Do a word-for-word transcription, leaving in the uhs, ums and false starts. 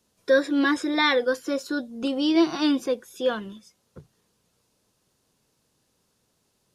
Los más largos se subdividen en secciones.